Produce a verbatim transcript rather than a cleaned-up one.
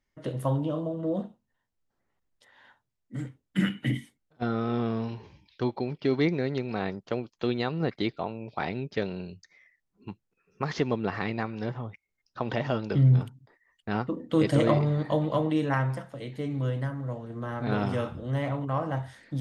Trưởng phòng như ông mong muốn. Ờ, tôi cũng chưa biết nữa, nhưng mà trong tôi nhắm là chỉ còn khoảng chừng maximum là hai năm nữa thôi, không thể hơn được Ừ. nữa. Đó Tôi, tôi thì thấy tôi ông ông ông đi làm chắc phải trên mười năm rồi mà bữa giờ ờ, cũng nghe ông nói là